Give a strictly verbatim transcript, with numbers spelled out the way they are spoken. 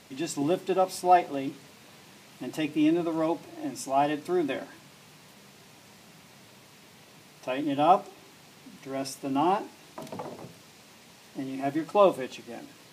You just lift it up slightly and take the end of the rope and slide it through there. Tighten it up, dress the knot, and you have your clove hitch again.